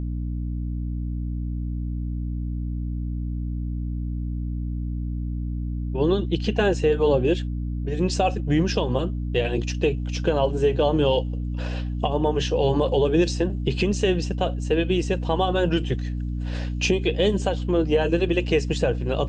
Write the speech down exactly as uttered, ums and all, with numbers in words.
Bunun iki tane sebebi olabilir. Birincisi artık büyümüş olman. Yani küçükte küçükken aldığın zevki almıyor almamış olma, olabilirsin. İkinci sebebi ise, ta- sebebi ise tamamen Rütük. Çünkü en saçma yerleri bile kesmişler filmden.